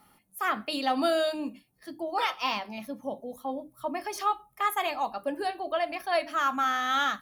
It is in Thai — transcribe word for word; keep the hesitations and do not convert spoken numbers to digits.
สามปีแล้วมึงคือกูก็แอบๆไงคือผัวกูเขาเขาไม่ค่อยชอบกล้าแสดงออกกับเพื่อนๆกูก็เลยไม่เคยพามา